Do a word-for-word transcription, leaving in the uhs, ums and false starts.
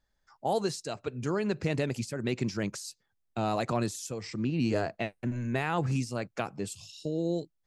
all this stuff. But during the pandemic, he started making drinks uh, like on his social media. And now he's like got this whole